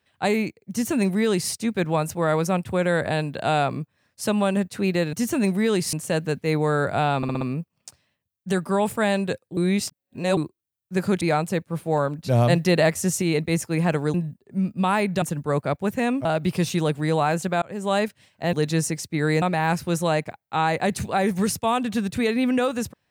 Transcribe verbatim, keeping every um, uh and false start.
I did something really stupid once where I was on Twitter and um, someone had tweeted, did something really said that they were, um, their girlfriend, no, the coach Beyonce performed um, and did ecstasy and basically had a real, my Johnson broke up with him uh, because she like realized about his life and religious experience. My ass was like, I, I, t- I responded to the tweet. I didn't even know this.